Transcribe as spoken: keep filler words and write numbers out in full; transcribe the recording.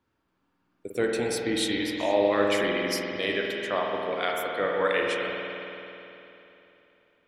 The thirteen species all are trees native to tropical Africa or Asia.